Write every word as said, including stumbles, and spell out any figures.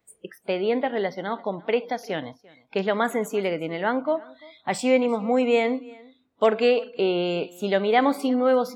expedientes relacionados con prestaciones, que es lo más sensible que tiene el banco. Allí venimos muy bien porque eh, si lo miramos sin nuevos